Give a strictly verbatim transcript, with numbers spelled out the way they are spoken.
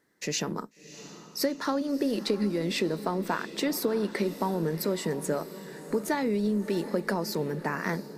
是什么。所以抛硬币这个原始的方法之所以可以帮我们做选择，不在于硬币会告诉我们答案，